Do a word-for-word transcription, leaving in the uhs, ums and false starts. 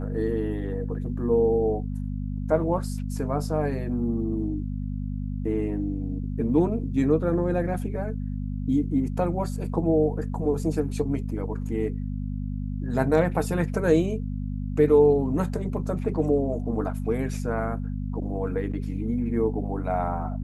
Eh, por ejemplo, Star Wars se basa en, en, en Dune y en otra novela gráfica, y, y Star Wars es como, es como ciencia ficción mística, porque las naves espaciales están ahí, pero no es tan importante como, como la fuerza, como la- el equilibrio, como la,